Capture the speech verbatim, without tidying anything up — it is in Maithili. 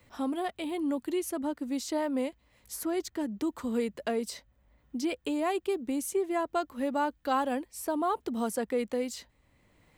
हमरा एहन नौकरीसभक विषयमे सोचि कऽ दुख होइत अछि जे ए आई के बेसी व्यापक होयबाक कारण समाप्त भऽ सकैत अछि।